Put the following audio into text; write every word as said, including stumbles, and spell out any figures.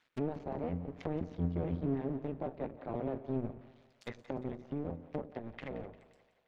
Nazaret fue el sitio original del patriarcado latino, establecido por Tancredo.